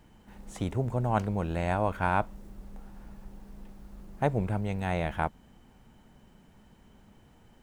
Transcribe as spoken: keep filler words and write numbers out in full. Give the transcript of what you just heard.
สี่ทุ่มเขานอนกันหมดแล้วอะครับให้ผมทำยังไงอะครับ